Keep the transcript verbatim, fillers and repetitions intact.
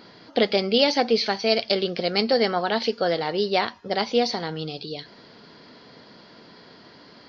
pretendía satisfacer el incremento demográfico de la villa gracias a la minería.